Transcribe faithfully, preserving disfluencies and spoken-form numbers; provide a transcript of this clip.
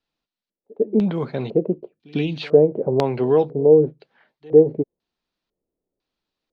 The Indo-Gangetic Plains rank among the world's most densely